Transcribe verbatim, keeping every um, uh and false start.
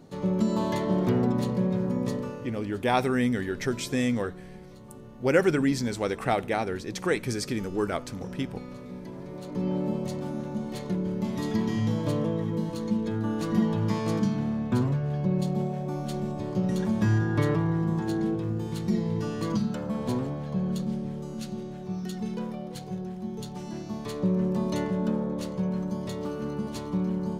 You know, your gathering or your church thing or whatever the reason is why the crowd gathers, it's great because it's getting the word out to more people.